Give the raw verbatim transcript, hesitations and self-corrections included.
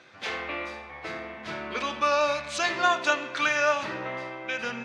Little bird, sing loud and clear, didn't